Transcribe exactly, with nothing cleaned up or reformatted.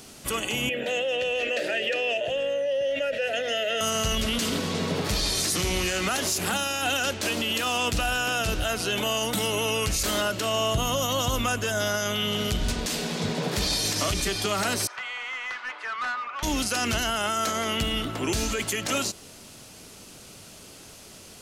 تو ایمان حیا آمدم سوی مشهد به نیابت از امام و شهدا آمدم تا که تو هستی به که من روزنم رو به که جز